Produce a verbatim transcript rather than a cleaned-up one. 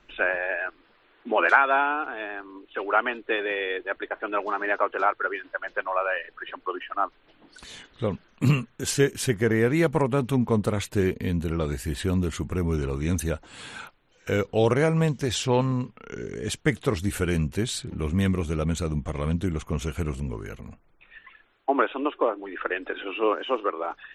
eh, moderada, eh, seguramente de, de aplicación de alguna medida cautelar, pero evidentemente no la de prisión provisional. Claro. Se, se crearía, por lo tanto, un contraste entre la decisión del Supremo y de la Audiencia, eh, o realmente son eh, espectros diferentes los miembros de la mesa de un Parlamento y los consejeros de un gobierno. Hombre, son dos cosas muy diferentes, eso, eso es verdad.